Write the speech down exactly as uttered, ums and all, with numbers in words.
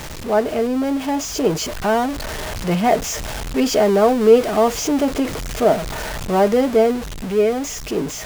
One element has changed are the hats, which are now made of synthetic fur rather than bear skins.